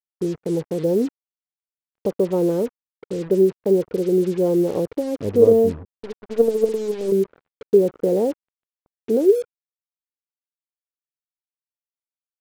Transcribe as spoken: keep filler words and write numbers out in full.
samochodem pakowana do mieszkania, którego nie widziałam na oczy, a które wynajęli moi przyjaciele. No i